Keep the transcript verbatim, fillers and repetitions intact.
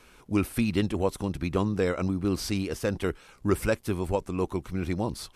will feed into what's going to be done there, and we will see a centre reflective of what the local community wants.